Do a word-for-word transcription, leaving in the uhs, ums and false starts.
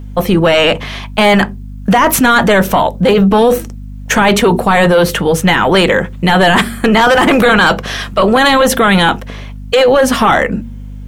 healthy way. And that's not their fault. They've both tried to acquire those tools now, later, now that I, now that I'm grown up. But when I was growing up, it was hard.